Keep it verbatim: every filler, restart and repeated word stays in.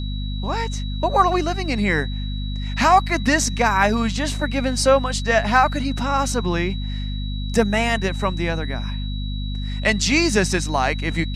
What? What world are we living in here? How could this guy who was just forgiven so much debt, how could he possibly demand it from the other guy? And Jesus is like, if you